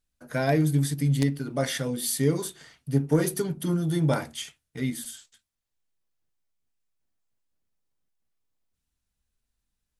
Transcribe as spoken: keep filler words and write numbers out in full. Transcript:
lacaios, daí você tem direito a baixar os seus, depois tem um turno do embate. É isso.